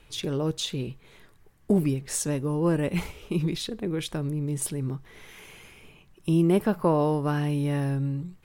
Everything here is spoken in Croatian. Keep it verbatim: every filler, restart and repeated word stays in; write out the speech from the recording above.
Jer oči uvijek sve govore i više nego što mi mislimo. I nekako ovaj,